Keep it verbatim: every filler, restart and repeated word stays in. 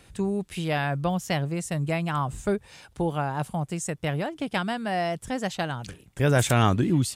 tout, puis un bon service, une gang en feu pour euh, affronter cette période qui est quand même euh, très achalandée. Très achalandée aussi